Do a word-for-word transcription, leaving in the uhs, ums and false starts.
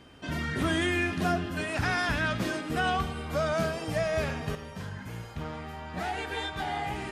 Please let me have your number, yeah. Baby, baby.